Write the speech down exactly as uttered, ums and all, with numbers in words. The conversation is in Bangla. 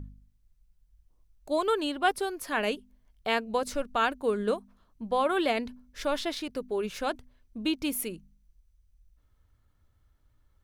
কোনো নির্বাচন ছাড়াই এক বছর পার করল বড়োল্যাণ্ড স্বশাসিত পরিষদ বিটিসি